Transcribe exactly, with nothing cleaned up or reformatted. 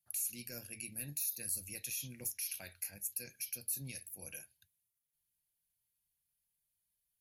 Jagdflieger-Regiment der sowjetischen Luftstreitkräfte stationiert wurde.